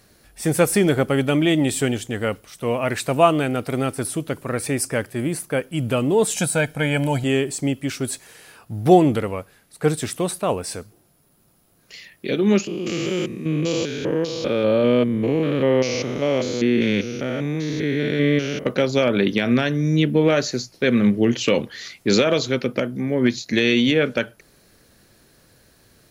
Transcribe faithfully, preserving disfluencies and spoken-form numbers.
Сенсацыйнага паведамлення сённяшняга, што арыштаваная на трынаццаць сутак прарасійская актывістка і даносчыца, як пра яе многія СМІ пішуць, Бондарова. Скажыце, што сталася? Я думаю, что показали, яна не была сістэмным гульцом. І зараз гэта, так мовіць, для яе так